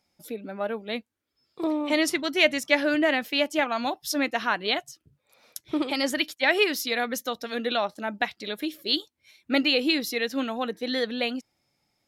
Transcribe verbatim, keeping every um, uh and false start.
filmen var rolig. Mm. Hennes hypotetiska hund är en fet jävla mopp som heter Harriet. Hennes riktiga husdjur har bestått av undulaterna Bertil och Fiffi. Men det husdjuret hon har hållit vid liv längst